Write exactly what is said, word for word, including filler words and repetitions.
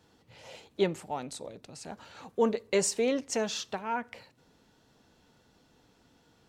ihrem Freund so etwas. Ja. Und es fehlt sehr stark